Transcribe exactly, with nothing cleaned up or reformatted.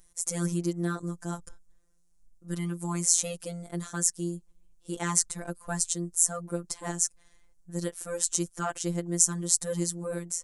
Still he did not look up, but in a voice shaken and husky, he asked her a question so grotesque that at first she thought she had misunderstood his words.